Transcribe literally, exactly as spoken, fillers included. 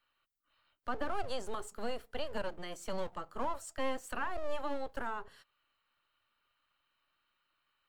По дороге из Москвы в пригородное село Покровское с раннего утра